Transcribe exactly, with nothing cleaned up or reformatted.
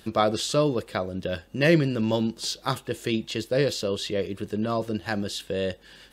by the solar calendar, naming the months after features they associated with the Northern Hemisphere